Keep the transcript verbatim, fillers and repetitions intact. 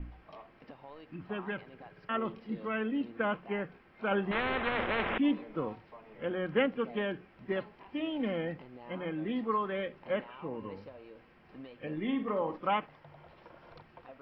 a los israelitas que salieron de Egipto, el evento que define en el libro de Éxodo. El libro trata